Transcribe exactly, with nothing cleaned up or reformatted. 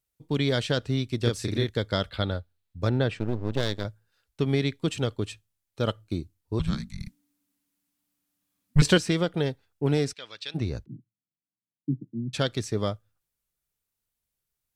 पूरी आशा थी कि जब सिगरेट का कारखाना बनना शुरू हो जाएगा तो मेरी कुछ ना कुछ तरक्की हो जाएगी। मिस्टर सेवक ने उन्हें इसका वचन दिया। इच्छा के सिवा